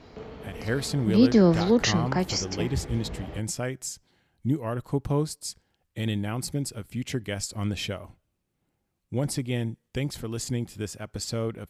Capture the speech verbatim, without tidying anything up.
Видео в лучшем качестве. New article posts, and announcements of future guests on the show. Once again, thanks for listening to this episode of